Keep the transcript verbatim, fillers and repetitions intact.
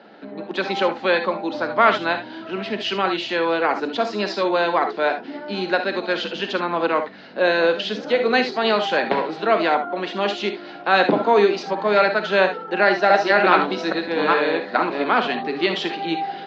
uczestniczą w konkursach. Ważne, żebyśmy trzymali się razem. Czasy nie są łatwe i dlatego też życzę na nowy rok wszystkiego najwspanialszego. Zdrowia, pomyślności, pokoju i spokoju, ale także realizacji planów, planów i marzeń, tych większych i